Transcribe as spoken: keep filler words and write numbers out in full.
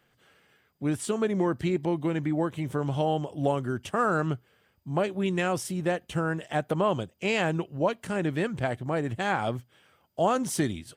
With so many more people going to be working from home longer term, might we now see that turn at the moment? And what kind of impact might it have on cities,